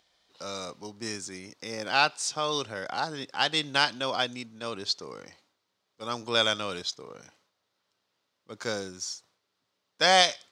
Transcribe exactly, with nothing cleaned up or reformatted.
uh well busy, and I told her I did, I did not know I need to know this story, but I'm glad I know this story because that